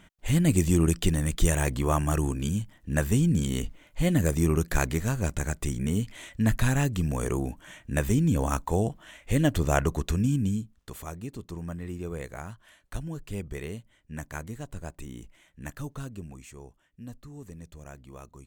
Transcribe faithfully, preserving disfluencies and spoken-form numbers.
Hena gĩthiũrũrĩ kĩnene kĩa rangi wa maruni, na thĩiniĩ hena gathiũrũrĩ kangĩ ga gatagatĩ-inĩ na ka rangi mwerũ, na thĩiniĩ wako hena tũthandũkũ tũnini tũbangĩtwo tũrũmanĩrĩire wega, kamwe ke mbere na kangĩ gatagatĩ na kau kangĩ mũico, na tuothe nĩ twa rangi wa ngoikoni.